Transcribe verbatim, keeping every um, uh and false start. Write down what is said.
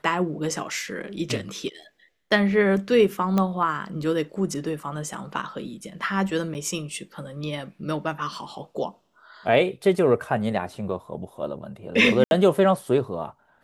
待五个小时一整天。嗯，但是对方的话，你就得顾及对方的想法和意见，他觉得没兴趣，可能你也没有办法好好逛。哎，这就是看你俩性格合不合的问题了。有的人就非常随和，